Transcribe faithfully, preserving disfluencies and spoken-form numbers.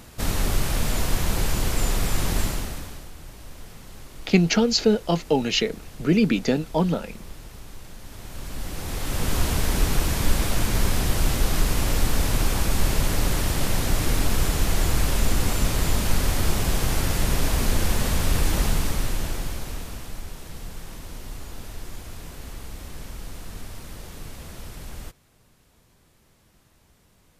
Can transfer of ownership really be done online?